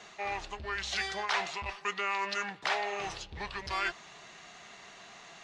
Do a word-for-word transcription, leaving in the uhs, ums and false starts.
The way she climbs up and down them poles, looking like